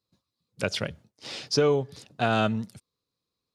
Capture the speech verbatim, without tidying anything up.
That's right. So um,